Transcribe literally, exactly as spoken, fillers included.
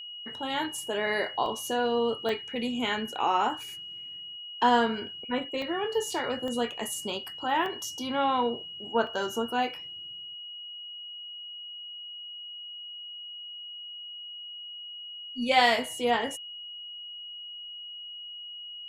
plants that are also like pretty hands off. Um, my favorite one to start with is like a snake plant. Do you know what those look like? Yes, yes.